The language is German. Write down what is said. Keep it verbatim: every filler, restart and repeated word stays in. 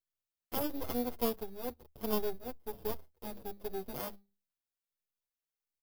All die Angestellte wird, kanalisiert sich jetzt in die T V aus.